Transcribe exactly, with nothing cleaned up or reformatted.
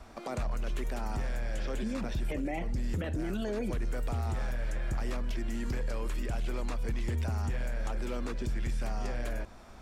เห็นไหมแบบนั้นเลย I am the name L V I tell my friend Heta I tell my just Lisa